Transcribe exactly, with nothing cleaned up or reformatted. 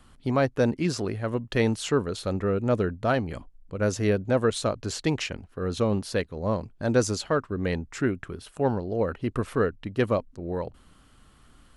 He might then easily have obtained service under another daimyo, but as he had never sought distinction for his own sake alone, and as his heart remained true to his former lord, he preferred to give up the world.